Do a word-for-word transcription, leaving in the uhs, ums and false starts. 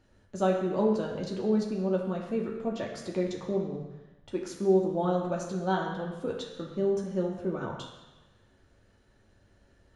As I grew older, it had always been one of my favourite projects to go to Cornwall, to explore the wild western land on foot from hill to hill throughout.